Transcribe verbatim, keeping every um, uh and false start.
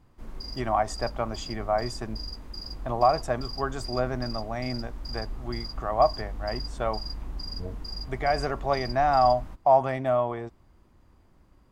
you know, I stepped on the sheet of ice, and and a lot of times we're just living in the lane that, that we grow up in, right? So the guys that are playing now, all they know is